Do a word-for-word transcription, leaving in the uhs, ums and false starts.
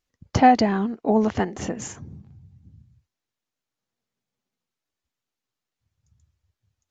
Tear down all the fences.